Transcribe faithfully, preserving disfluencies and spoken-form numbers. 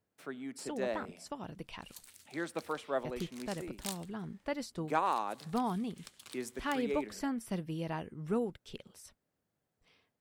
for you today. Sådant, svarade Karo. Here's the first revelation we see. Jag tittade på tavlan där det stod God varning. Thaiboxen serverar roadkills.